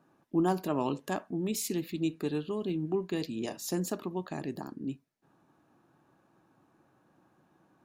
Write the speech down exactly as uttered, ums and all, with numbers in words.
Un'altra volta un missile finì per errore in Bulgaria senza provocare danni.